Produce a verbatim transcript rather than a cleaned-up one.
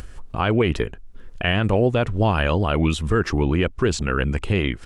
I waited, and all that while I was virtually a prisoner in the cave.